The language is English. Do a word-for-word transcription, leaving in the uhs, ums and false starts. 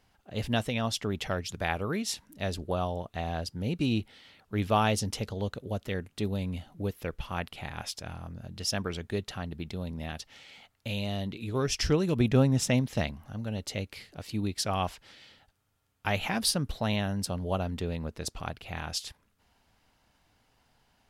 if nothing else, to recharge the batteries, as well as maybe revise and take a look at what they're doing with their podcast. Um, December is a good time to be doing that. And yours truly will be doing the same thing. I'm going to take a few weeks off. I have some plans on what I'm doing with this podcast.